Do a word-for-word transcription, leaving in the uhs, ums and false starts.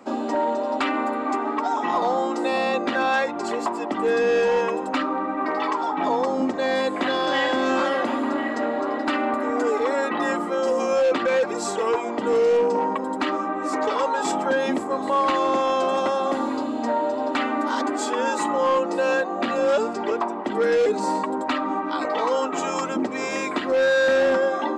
On that night, just to dance. On that night, we're in a different hood, baby, so you know it's coming straight from all. I just want nothing else but the grace. I want you to be great.